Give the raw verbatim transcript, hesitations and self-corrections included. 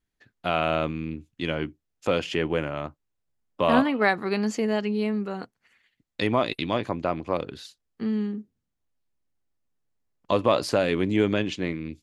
um, you know, first year winner. But I don't think we're ever going to see that again, but he might he might come damn close. Mm. I was about to say, when you were mentioning